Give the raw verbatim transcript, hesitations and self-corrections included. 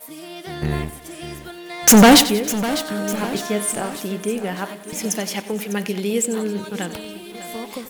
Zum Beispiel, zum Beispiel habe ich jetzt auch die Idee gehabt, beziehungsweise ich habe irgendwie mal gelesen oder